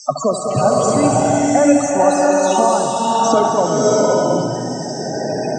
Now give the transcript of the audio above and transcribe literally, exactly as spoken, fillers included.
across countries and across time. So from